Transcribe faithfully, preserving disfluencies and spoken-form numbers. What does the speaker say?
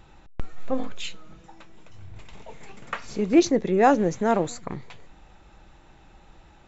Помолчи. Сердечная привязанность на русском.